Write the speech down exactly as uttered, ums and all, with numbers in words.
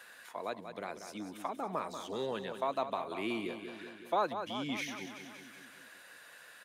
Falar de Brasil, fala da Amazônia, fala da baleia, fala de bicho.